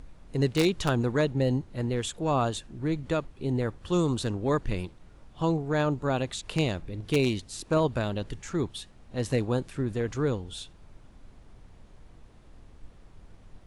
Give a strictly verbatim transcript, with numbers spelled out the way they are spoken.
In the daytime, the red men and their squaws, rigged up in their plumes and war paint, hung round Braddock's camp and gazed spellbound at the troops as they went through their drills.